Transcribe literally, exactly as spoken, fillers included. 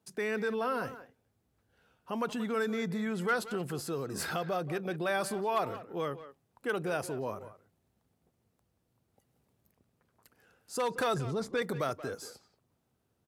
stand in line? How much are you going to need to use restroom facilities? How about getting a glass of water or get a glass of water? So cousins, let's think about this.